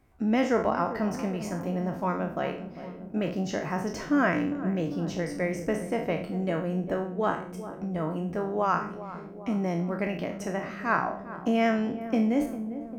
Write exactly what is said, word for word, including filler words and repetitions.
Measurable outcomes can be something in the form of like making sure it has a time, making sure it's very specific, knowing the what, knowing the why, and then we're going to get to the how. And in this